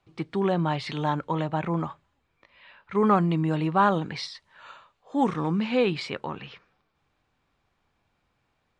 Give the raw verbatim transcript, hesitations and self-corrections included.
tulemaisillaan oleva runo. Runon nimi oli valmis. Hurlum hei se oli.